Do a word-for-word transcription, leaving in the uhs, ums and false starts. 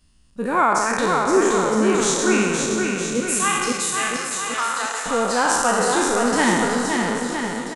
The guards acted brutally in the extreme. It's to us by the superintendent.